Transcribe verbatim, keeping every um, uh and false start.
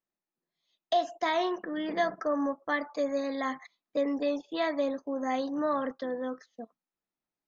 Está incluido como parte de la tendencia del judaísmo ortodoxo.